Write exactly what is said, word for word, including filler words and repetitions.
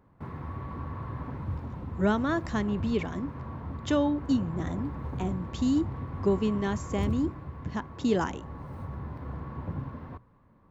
Rama Kanniveeran, Zhou Yingnan, and P. Govindasamy Pillai.